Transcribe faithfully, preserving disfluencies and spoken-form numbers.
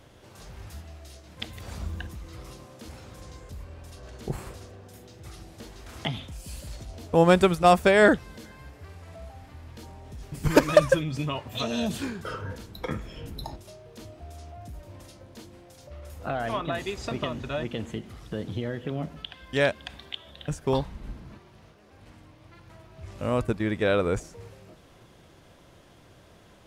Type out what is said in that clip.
Oof. The momentum's not fair. Momentum's not fair. Alright, come on, can, ladies, we can, today. We can sit here if you want. Yeah, that's cool. I don't know what to do to get out of this.